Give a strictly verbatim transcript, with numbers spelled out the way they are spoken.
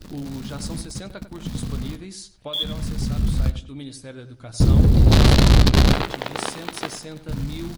O, já são sessenta cursos disponíveis, poderão acessar o site do Ministério da Educação, de cento e sessenta mil